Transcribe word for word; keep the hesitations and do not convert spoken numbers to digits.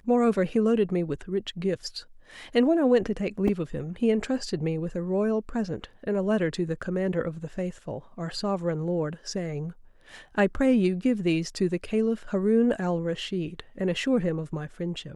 Moreover, he loaded me with rich gifts, and when I went to take leave of him, he entrusted me with a royal present and a letter to the Commander of the Faithful, our sovereign lord, saying, I pray you give these to the Caliph Harun al-Rashid, and assure him of my friendship.